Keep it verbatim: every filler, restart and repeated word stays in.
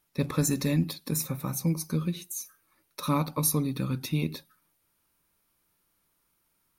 Der Präsident des Verfassungsgerichts trat aus Solidarität